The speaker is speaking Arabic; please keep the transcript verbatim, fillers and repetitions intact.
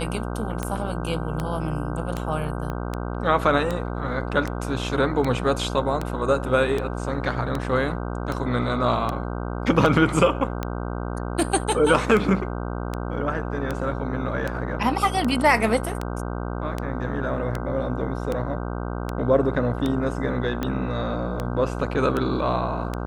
جبته وصاحبك جابه اللي هو من باب الحوار ده. اه فانا ايه اكلت الشريمب وما شبعتش طبعا، فبدات بقى ايه اتسنكح عليهم شويه، اخد من هنا قطعه البيتزا والواحد الواحد تاني مثلا اخد منه اي حاجه. اهم حاجه البيتزا عجبتك؟ اه كانت جميله وانا بحب اعمل عندهم الصراحه. وبرضه كانوا في ناس كانوا جايبين باستا كده بال